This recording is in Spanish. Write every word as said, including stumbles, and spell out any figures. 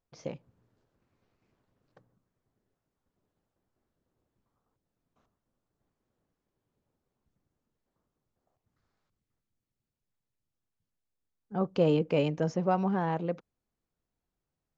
Sí. Ok, ok, entonces vamos a darle